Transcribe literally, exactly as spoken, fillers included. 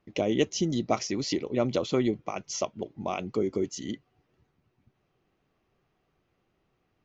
計一千二百小時錄音就需要八十六萬句句子